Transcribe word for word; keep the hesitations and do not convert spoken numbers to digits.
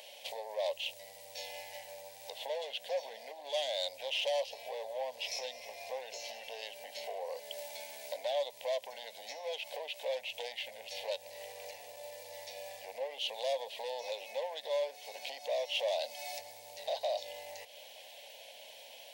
slow routes. The flow is covering new land just south of where Warm Springs was buried a few days before, and now the property of the U S Coast Guard station is threatened. You'll notice the lava flow has no regard for the keep out sign.